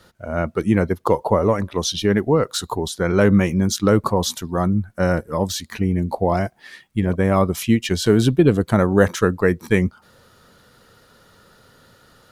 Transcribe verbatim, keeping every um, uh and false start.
Uh, but, you know, they've got quite a lot in Gloucestershire, and it works, of course. They're low maintenance, low cost to run, uh, obviously clean and quiet. You know, they are the future. So it was a bit of a kind of retrograde thing.